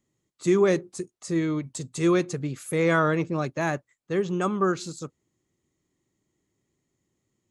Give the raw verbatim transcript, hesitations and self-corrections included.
do it to to do it to be fair or anything like that. There's numbers to support